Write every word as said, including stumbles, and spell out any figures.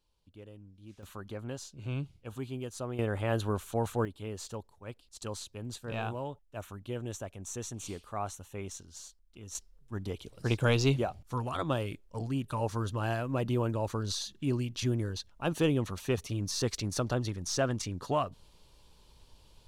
getting the forgiveness. Mm-hmm. If we can get something in our hands where four forty K is still quick, still spins fairly yeah. low, that forgiveness, that consistency across the face is, is ridiculous. Pretty crazy. Yeah. For a lot of my elite golfers, my my D one golfers, elite juniors, I'm fitting them for fifteen, sixteen, sometimes even seventeen club.